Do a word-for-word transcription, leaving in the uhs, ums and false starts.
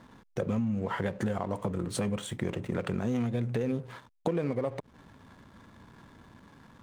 تمام، وحاجات ليها علاقه بالسايبر سيكيورتي. لكن اي مجال تاني، كل المجالات